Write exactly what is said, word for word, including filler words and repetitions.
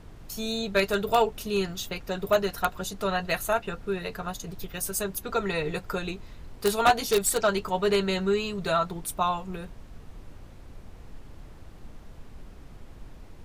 Puis, ben, t'as le droit au clinch. Fait que t'as le droit de te rapprocher de ton adversaire. Puis un peu, euh, comment je te décrirais ça? C'est un petit peu comme le, le collet. T'as sûrement déjà vu ça dans des combats d'M M A ou dans d'autres sports, là.